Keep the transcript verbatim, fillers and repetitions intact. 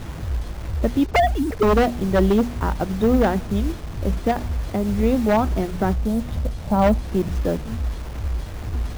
The people included in the list are Abdul Rahim, Ishak, Andrew Wong and Francis Charles Gibson.